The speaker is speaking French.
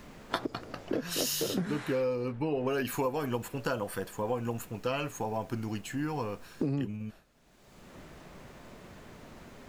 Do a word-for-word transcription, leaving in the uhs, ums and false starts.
Donc euh, bon, voilà, il faut avoir une lampe frontale en fait. Il faut avoir une lampe frontale, il faut avoir un peu de nourriture. Euh, mmh. et...